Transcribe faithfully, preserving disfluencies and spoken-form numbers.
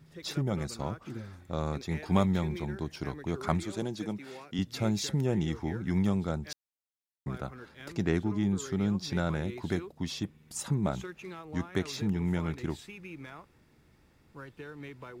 칠 명에서 어, 지금 구만 명 정도 줄었고요. 감소세는 지금 이천십 년 이후 육 년간 입니다. 특히 내국인 수는 지난해 구백구십삼만 육백십육 명을 기록